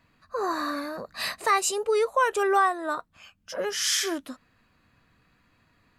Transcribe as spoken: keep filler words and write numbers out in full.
啊，发型不一会儿就乱了，真是的。